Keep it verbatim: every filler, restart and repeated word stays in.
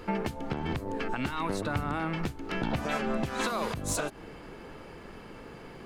and now it's done. So, so